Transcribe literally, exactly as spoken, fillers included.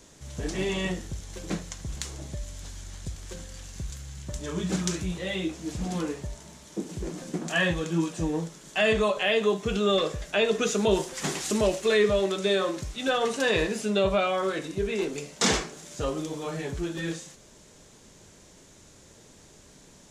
then yeah, we just gonna eat eggs this morning. I ain't gonna do it to them. I ain't gonna, I ain't gonna put a little, I ain't gonna put some more, some more flavor on the damn. You know what I'm saying? This is enough already. You feel me? So we're gonna go ahead and put this.